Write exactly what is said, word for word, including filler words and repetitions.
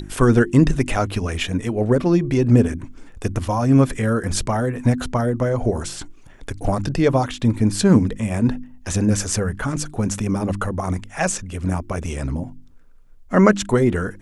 further into the calculation, it will readily be admitted that the volume of air inspired and expired by a horse, the quantity of oxygen consumed, and, as a necessary consequence, the amount of carbonic acid given out by the animal, are much greater